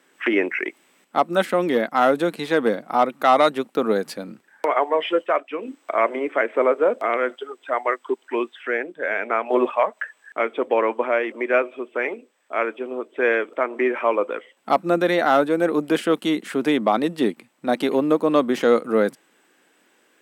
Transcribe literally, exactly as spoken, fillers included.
Free entry. আপনার সঙ্গে আয়োজক হিসেবে আর কারা যুক্ত রয়েছেন? আমরা আসলে চারজন, আমি ফাইসাল আজাদ, আর একজন হচ্ছে আমার খুব ক্লোজ ফ্রেন্ড নামুল হক, আর হচ্ছে বড় ভাই মিরাজ হোসেন, আর একজন হচ্ছে তানবীর হাওলাদার। আপনাদের এই আয়োজনের উদ্দেশ্য কি শুধুই বাণিজ্যিক নাকি অন্য কোনো বিষয় রয়েছে?